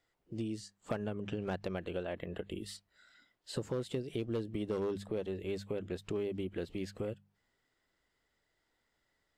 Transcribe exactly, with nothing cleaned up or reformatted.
these fundamental mathematical identities. So first is a plus b the whole square is a square plus two a b plus b square.